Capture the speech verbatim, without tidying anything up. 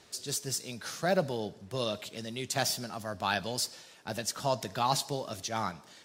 It's just this incredible book in the New Testament of our Bibles uh, that's called the Gospel of John.